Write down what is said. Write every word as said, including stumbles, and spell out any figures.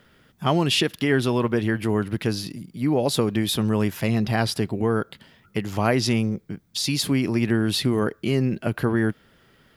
I want to shift gears a little bit here, George, because you also do some really fantastic work advising C-suite leaders who are in a career